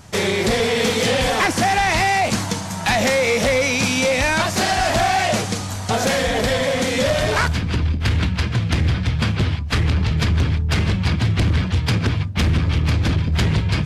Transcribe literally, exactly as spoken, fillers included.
Hey, hey, yeah. I said a hey, a hey, hey, yeah. I said a hey, a hey, hey, yeah. I